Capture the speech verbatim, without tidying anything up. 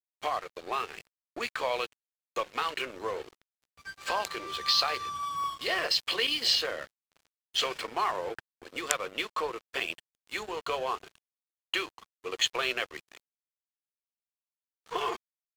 part of the line. We call it the Mountain Road. Falcon was excited. Yes, please, sir. So tomorrow, when you have a new coat of paint, you will go on it. Duke will explain everything. Huh,